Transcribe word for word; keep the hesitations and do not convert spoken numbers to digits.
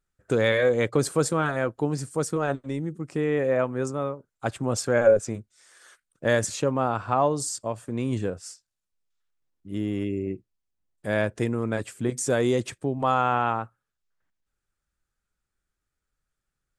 É, é como se fosse uma, é como se fosse um anime, porque é a mesma atmosfera, assim. É, se chama House of Ninjas. E é, tem no Netflix, aí é tipo uma.